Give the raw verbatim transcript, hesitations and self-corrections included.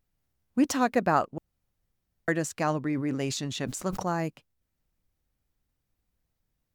We talk about what artist-gallery relationships look like,